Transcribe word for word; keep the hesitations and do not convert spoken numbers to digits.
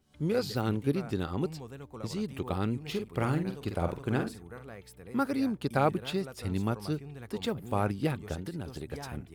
مےٚ ٲس زانکٲری دنہٕ آمٕژ ز یہ دکان چھ پرٛانہ کتابہٕ کٕنان، مگر یم کتابہٕ چھےٚ ژھیٚنمژ تہٕ چھےٚ واریاہ گندٕ نظرِ گژھان۔